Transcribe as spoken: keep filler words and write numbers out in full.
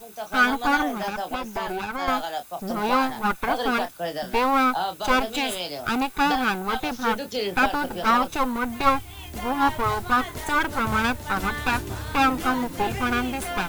ಅಂತ आणि काही रानवटी भाग तातूंत गांवच्यो मड्ड्यो गुहा पळोवपाक चड प्रमाणांत आवडटात ते आमकां मुखेलपणान दिसता.